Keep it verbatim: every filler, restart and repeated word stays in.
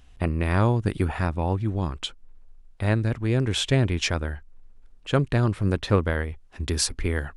And now that you have all you want, and that we understand each other, jump down from the Tilbury and disappear.